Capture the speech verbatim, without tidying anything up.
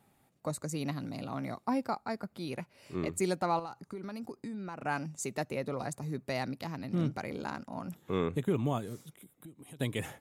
koska siinähän meillä on jo aika, aika kiire. Mm. Että sillä tavalla kyllä mä niinku ymmärrän sitä tietynlaista hypeä, mikä hänen mm. ympärillään on. Mm. Ja kyllä mua jotenkin